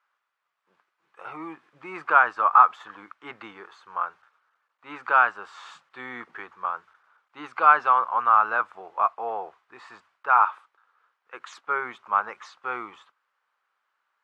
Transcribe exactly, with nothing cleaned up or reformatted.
Who? These guys are absolute idiots, man. These guys are stupid, man. These guys aren't on our level at all. This is daft. Exposed, man, exposed.